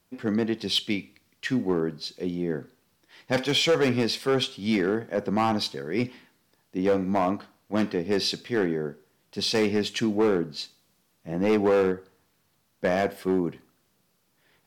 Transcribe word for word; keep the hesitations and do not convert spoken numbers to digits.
permitted to speak two words a year. After serving his first year at the monastery, the young monk went to his superior to say his two words, and they were bad food.